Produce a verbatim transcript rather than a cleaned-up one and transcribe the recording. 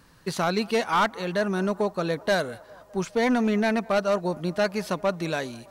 वैशाली के आठ एल्डरमैनों को कलेक्टर पुष्पेंद्र मीणा ने पद और गोपनीयता की शपथ दिलाई।